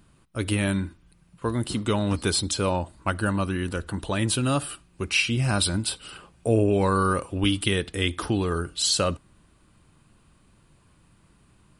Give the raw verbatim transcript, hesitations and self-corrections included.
again, we're going to keep going with this until my grandmother either complains enough, which she hasn't, or we get a cooler sub.